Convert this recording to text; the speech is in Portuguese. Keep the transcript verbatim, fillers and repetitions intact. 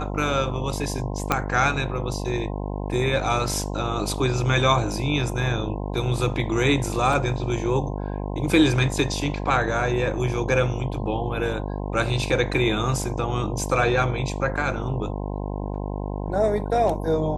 para você se destacar, né? Para você ter as, as coisas melhorzinhas, né? Ter uns upgrades lá dentro do jogo. Infelizmente você tinha que pagar e o jogo era muito bom, era pra gente que era criança, então eu distraía a mente pra caramba. Não, então, eu